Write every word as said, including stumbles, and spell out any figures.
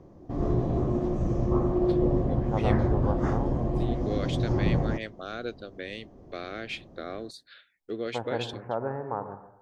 Cada um tem uma. Sim, gosto também. Uma remada também, baixa e tal. Eu gosto Prefere bastante. puxada ou remada?